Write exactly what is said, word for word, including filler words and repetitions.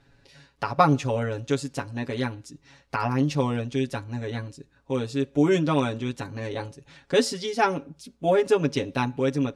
打棒球的人就是长那个样子，打篮球的人就是长那个样子，或者是不运动的人就是长那个样子。可是实际上不会这么简单，不会这么